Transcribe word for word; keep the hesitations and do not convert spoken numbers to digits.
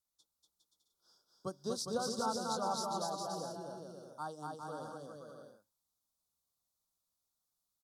But this but does not exhaust the idea. I am prayer.